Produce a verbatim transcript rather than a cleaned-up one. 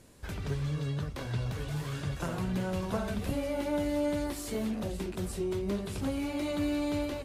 Oh no, I'm kissing, as you can see it's leaving.